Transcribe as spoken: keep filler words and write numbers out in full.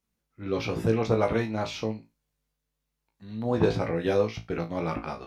Los ocelos de la reina son muy desarrollados pero no alargados.